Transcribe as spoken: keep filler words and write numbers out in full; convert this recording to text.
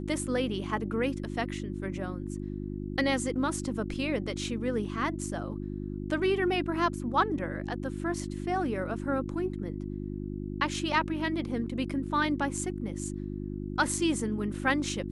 This lady had a great affection for Jones, and as it must have appeared that she really had so, the reader may perhaps wonder at the first failure of her appointment, as she apprehended him to be confined by sickness, a season when friendship